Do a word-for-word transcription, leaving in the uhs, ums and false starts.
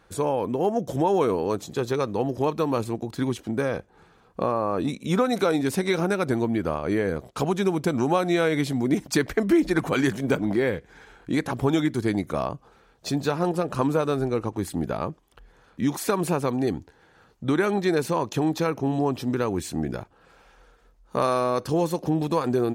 그래서 너무 고마워요. 진짜 제가 너무 고맙다는 말씀을 꼭 드리고 싶은데, 아, 이, 이러니까 이제 세계가 한 해가 된 겁니다. 예. 가보지도 못한 루마니아에 계신 분이 제 팬페이지를 관리해준다는 게, 이게 다 번역이 또 되니까, 진짜 항상 감사하다는 생각을 갖고 있습니다. 육삼사삼 님, 노량진에서 경찰 공무원 준비를 하고 있습니다. 아, 더워서 공부도 안 되는,